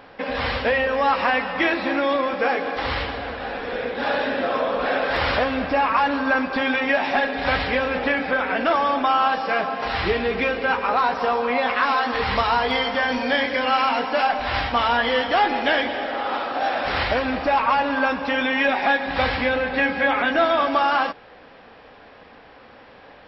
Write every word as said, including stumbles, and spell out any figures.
ايوه حق جنودك انت علمت اللي يحبك يرتفع نوماسه ينقطع راسه ويعاند ما يدنق راسه ما يدنق. انت علمت اللي يحبك يرتفع نوماسه